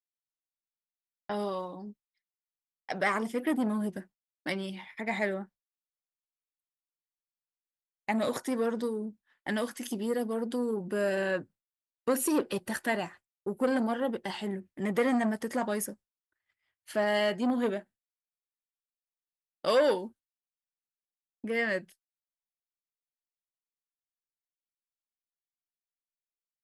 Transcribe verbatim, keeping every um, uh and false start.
اه. بقى على فكرة دي موهبة، يعني حاجة حلوة. انا اختي برضو، انا اختي كبيرة برضو ب... بصي هي بتخترع، وكل مرة بيبقى حلو، نادرا لما تطلع بايظة، فدي موهبة. اوه. جامد.